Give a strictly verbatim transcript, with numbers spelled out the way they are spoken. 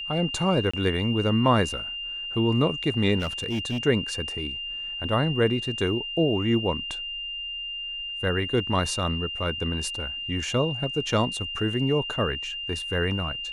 "I am tired of living with a miser who will not give me enough to eat and drink," said he, "and I am ready to do all you want." "Very good, my son," replied the minister. "You shall have the chance of proving your courage this very night."